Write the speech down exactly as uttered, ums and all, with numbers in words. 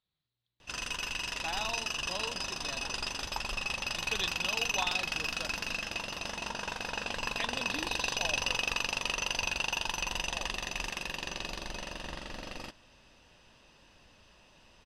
foul bowed together, and could in no wise refresh herself. And when Jesus saw her,